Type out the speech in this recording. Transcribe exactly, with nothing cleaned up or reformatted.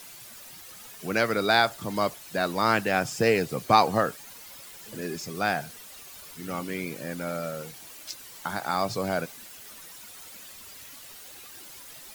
whenever the laugh come up, that line that I say is about her. And it's a laugh. You know what I mean? And uh, I, I also had a